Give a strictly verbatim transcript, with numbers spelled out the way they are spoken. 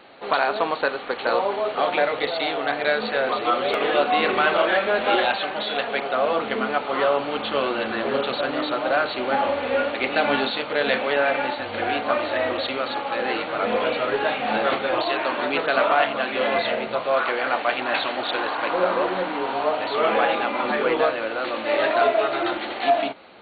Para Somos el Espectador. No, claro que sí, unas gracias. Un saludo a ti, hermano, y a Somos el Espectador, que me han apoyado mucho desde muchos años atrás. Y bueno, aquí estamos. Yo siempre les voy a dar mis entrevistas, mis exclusivas a ustedes. Y para comenzar ahorita, por cierto, invita a la página. Yo los invito a todos a que vean la página de Somos el Espectador. Es una página muy buena, de verdad, donde están